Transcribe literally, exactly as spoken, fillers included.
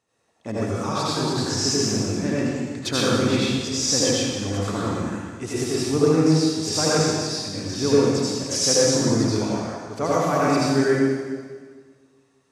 And with obstacles consisting of independent determination essential in overcoming, it is his willingness, decisiveness, and resilience that sets the Marines apart. With our fighting spirit,